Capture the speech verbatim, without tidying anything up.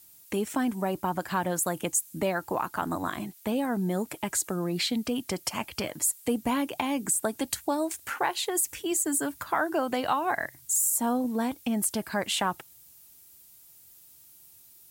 They find ripe avocados like it's their guac on the line. They are milk expiration date detectives. They bag eggs like the twelve precious pieces of cargo they are. So let Instacart shop